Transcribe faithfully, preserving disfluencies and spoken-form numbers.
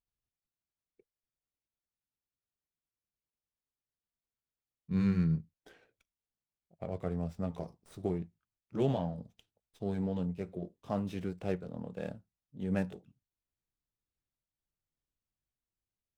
うん。あ、わかります。なんか、すごい、ロマンを、そういうものに結構感じるタイプなので、夢と。